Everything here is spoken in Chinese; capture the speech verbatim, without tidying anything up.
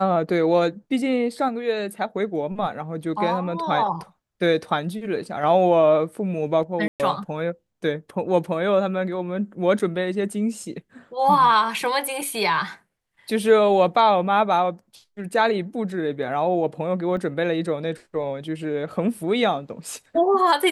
啊，对，我毕竟上个月才回国嘛，然后就跟他们团，哦，对，团聚了一下。然后我父母包括我爽！朋友，对，朋我朋友他们给我们我准备了一些惊喜，哇，什么惊喜呀？就是我爸我妈把我就是家里布置了一遍，然后我朋友给我准备了一种那种就是横幅一样的东西。哇，这